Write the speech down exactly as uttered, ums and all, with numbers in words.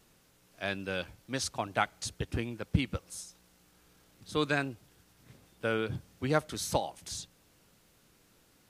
and the misconduct between the peoples. So then the, we have to solve